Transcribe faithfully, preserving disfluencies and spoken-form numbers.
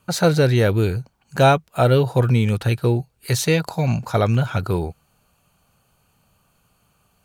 सार्जारिआबो गाब आरो हरनि नुथायखौ एसे खम खालामनो हागौ।